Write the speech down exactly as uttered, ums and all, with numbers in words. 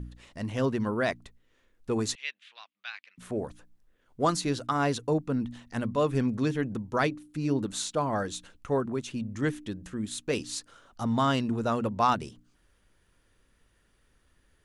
and held him erect, though his head flopped back and forth. Once his eyes opened, and above him glittered the bright field of stars toward which he drifted through space, a mind without a body.